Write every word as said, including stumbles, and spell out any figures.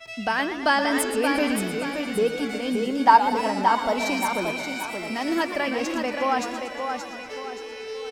Bank balance ಕೇಳಬೇಡಿ, ಬೇಕಿದ್ರೆ ನಿಮ್ಮ ದಾಖಲೆಗಳನ್ನ ಪರಿಶೀಲಿಸಿಕೊಳ್ಳಿ. ನನ್ನ ಹತ್ರ ಎಷ್ಟು ಬೇಕೋ ಅಷ್ಟು ಬೇಕೋ ಅಷ್ಟು